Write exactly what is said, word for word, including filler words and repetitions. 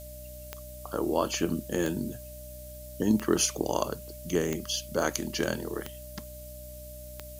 I watched him in intra-squad games back in January.